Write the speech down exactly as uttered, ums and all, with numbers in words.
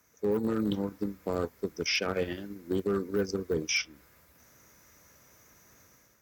Former northern part of the Cheyenne River Reservation.